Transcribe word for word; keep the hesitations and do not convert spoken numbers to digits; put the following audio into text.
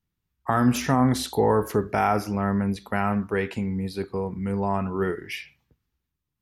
Armstrong scored for Baz Luhrmann's groundbreaking musical "Moulin Rouge!".